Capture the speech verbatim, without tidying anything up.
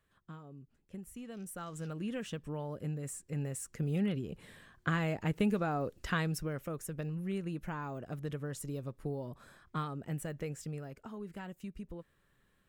um, can see themselves in a leadership role in this in this community. I, I think about times where folks have been really proud of the diversity of a pool um, and said things to me like, oh, we've got a few people